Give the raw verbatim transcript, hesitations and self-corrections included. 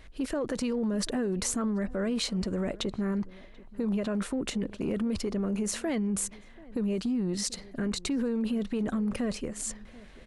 He felt that he almost owed some reparation to the wretched man, whom he had unfortunately admitted among his friends, whom he had used, and to whom he had been uncourteous.